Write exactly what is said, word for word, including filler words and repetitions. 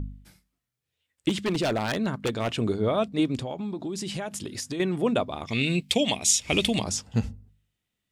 Ich bin nicht allein, habt ihr gerade schon gehört. Neben Torben begrüße ich herzlichst den wunderbaren Thomas. Hallo Thomas.